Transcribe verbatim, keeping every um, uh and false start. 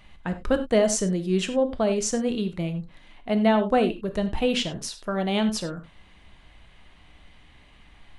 I put this in the usual place in the evening, and now wait with impatience for an answer.